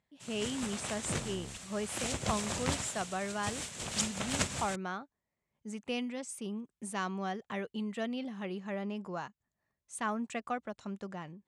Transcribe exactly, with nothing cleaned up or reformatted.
হেই miss কে হৈছে অংকুৰ ছবৰৱাল, বিধি শৰ্মা, জিতেন্দ্ৰ সিং জামৱাল আৰু ইন্দ্ৰনীল হৰিহৰনে গোৱা ছাউণ্ডট্ৰেকৰ প্ৰথমটো গান।